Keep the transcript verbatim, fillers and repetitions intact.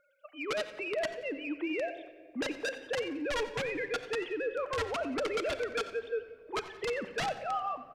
U S P S and U P S make the same no-brainer decision as over one million other businesses with Stamps dot com.